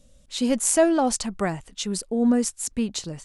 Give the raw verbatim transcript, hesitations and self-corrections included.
She had so lost her breath that she was almost speechless.